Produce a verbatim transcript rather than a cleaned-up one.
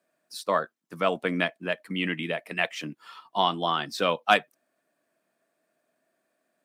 start developing that, that community, that connection online. So I,